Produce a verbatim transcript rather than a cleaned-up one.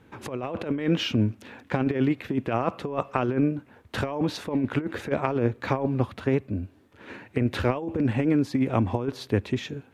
Vor lauter Menschen kann der Liquidator allen Traums vom Glück für alle kaum noch treten. In Trauben hängen sie am Holz der Tische.